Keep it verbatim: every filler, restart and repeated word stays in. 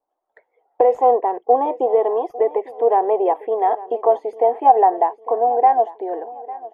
Presentan una epidermis de textura media fina y consistencia blanda, con un gran ostiolo.